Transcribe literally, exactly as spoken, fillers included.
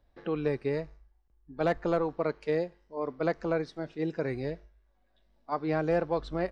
Tool लेके black colour ऊपर रखे और ब्लैक कलर इसमें फिल करेंगे। अब यहाँ लेयर बॉक्स में